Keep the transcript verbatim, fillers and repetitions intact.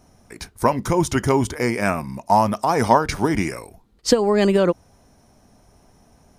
From Coast to Coast A M on iHeartRadio. So we're going to go to